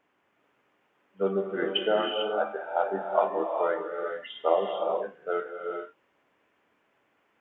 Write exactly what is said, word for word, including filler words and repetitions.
Lulu Krishna had a habit of referring to herself in the third person.